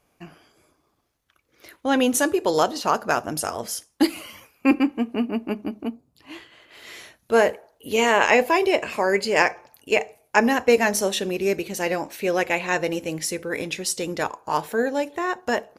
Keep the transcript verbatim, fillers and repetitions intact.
Well, I mean, some people love to talk about themselves. But yeah, I find it hard to act. Yeah, I'm not big on social media because I don't feel like I have anything super interesting to offer like that. But